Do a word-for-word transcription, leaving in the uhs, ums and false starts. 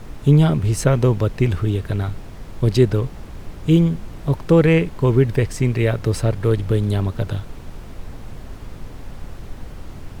ᱤᱧᱟᱹᱜ ᱵᱷᱤᱥᱟ ᱫᱚ ᱵᱟᱹᱛᱤᱞ ᱦᱩᱭ ᱟᱠᱟᱱᱟ ᱚᱡᱮ ᱫᱚ ᱤᱧ ᱚᱠᱛᱚ ᱨᱮ ᱠᱳᱵᱷᱤᱰ ᱵᱷᱮᱠᱥᱤᱱ ᱨᱮᱭᱟᱜ ᱫᱚᱥᱟᱨ ᱰᱳᱡ ᱵᱟᱹᱧ ᱧᱟᱢ ᱟᱠᱟᱫᱟ ᱾